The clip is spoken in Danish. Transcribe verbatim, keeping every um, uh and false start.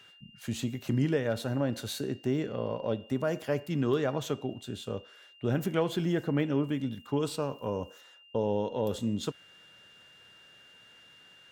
fysik- og kemilærer, så han var interesseret i det, og, og det var ikke rigtig noget, jeg var så god til. Så du ved, han fik lov til lige at komme ind og udvikle lidt kurser, og, og, og sådan, så